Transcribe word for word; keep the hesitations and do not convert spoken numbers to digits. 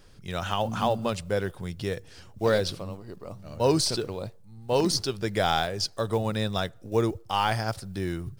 You know, how, how much better can we get? Whereas fun over here, bro. most, it away. most of the guys are going in like, what do I have to do